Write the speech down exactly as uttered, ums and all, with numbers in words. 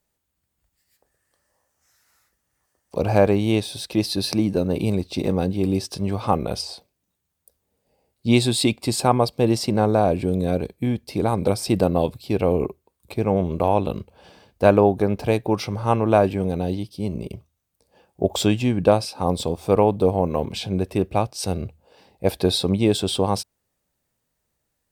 Vår Herre Jesus Kristus lidande enligt evangelisten Johannes. Jesus gick tillsammans med sina lärjungar ut till andra sidan av Kirondalen. Där låg en trädgård som han och lärjungarna gick in i. Också Judas, han som förrådde honom, kände till platsen eftersom Jesus och hans